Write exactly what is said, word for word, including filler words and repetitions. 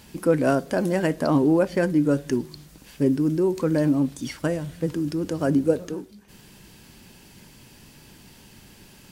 Nicolas, ta mère est en haut à faire du gâteau. Fais dodo, Colin, mon petit frère. Fais dodo, t'auras du gâteau.